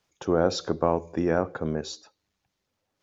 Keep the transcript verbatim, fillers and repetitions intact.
To ask about the alchemist.